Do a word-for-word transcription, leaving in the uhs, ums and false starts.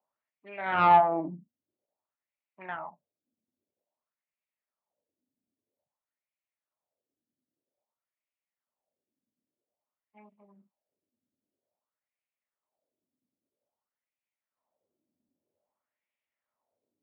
Não, não. Uhum.